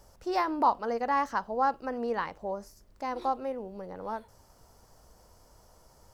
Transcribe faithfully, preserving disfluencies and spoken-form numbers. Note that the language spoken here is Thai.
พี่แอมบอกมาเลยก็ได้ค่ะเพราะว่ามันมีหลายโพสต์แก้มก็ไม่รู้เหมือนกันว่า